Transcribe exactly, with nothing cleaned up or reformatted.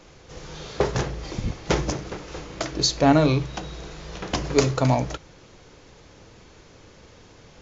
this panel will come out.